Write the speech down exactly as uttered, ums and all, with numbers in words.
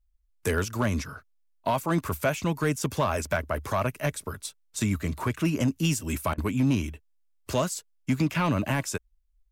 There's Grainger, offering professional-grade supplies backed by product experts so you can quickly and easily find what you need. Plus, you can count on access